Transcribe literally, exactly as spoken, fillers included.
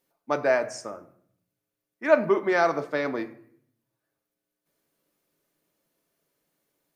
my dad's son. He doesn't boot me out of the family